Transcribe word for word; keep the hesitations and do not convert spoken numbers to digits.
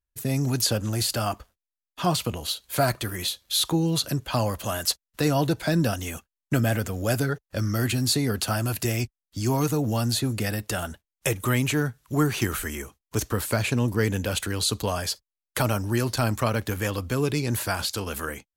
thing would suddenly stop. Hospitals, factories, schools, and power plants, they all depend on you. No matter the weather, emergency, or time of day, you're the ones who get it done. At Grainger, we're here for you with professional-grade industrial supplies. Count on real-time product availability and fast delivery.